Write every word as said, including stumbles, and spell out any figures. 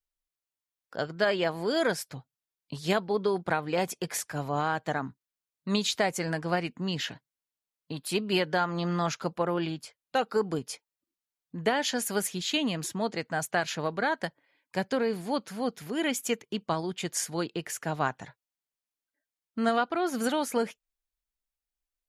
«Когда я вырасту, я буду управлять экскаватором», — мечтательно говорит Миша. «И тебе дам немножко порулить, так и быть». Даша с восхищением смотрит на старшего брата, который вот-вот вырастет и получит свой экскаватор. На вопрос взрослых